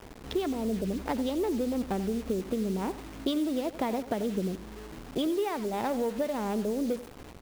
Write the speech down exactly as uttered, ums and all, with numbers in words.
முக்கியமான தினம். அது என்ன தினம் அப்படின்னு கேட்டிங்கன்னா, இந்திய கடற்படை தினம். இந்தியாவில் ஒவ்வொரு ஆண்டும்